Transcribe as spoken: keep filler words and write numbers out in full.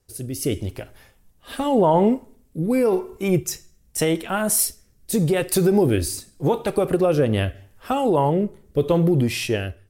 собеседника. How long will it take us to get to the movies? Вот такое предложение. How long, потом будущее.